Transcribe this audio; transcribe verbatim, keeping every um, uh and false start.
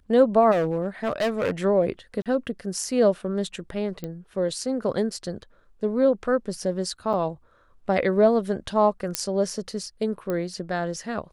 No borrower, however adroit, could hope to conceal from Mister Panton, for a single instant, the real purpose of his call, by irrelevant talk and solicitous inquiries about his health.